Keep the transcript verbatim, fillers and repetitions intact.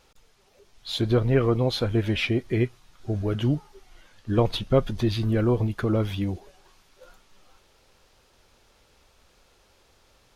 Ce dernier renonce à l'évêché et, au mois d'août, l'antipape désigne alors Nicolas Viaud.